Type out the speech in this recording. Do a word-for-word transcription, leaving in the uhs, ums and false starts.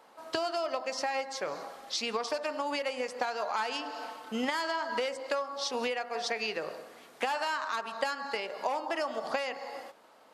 Todo lo que se ha hecho, si vosotros no hubierais estado ahí, nada de esto se hubiera conseguido. Cada habitante, hombre o mujer,